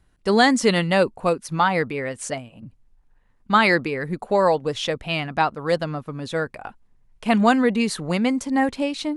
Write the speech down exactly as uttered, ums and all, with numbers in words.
Delaunce in a note quotes Meyerbeer as saying, Meyerbeer, who quarreled with Chopin about the rhythm of a mazurka, "Can one reduce women to notation?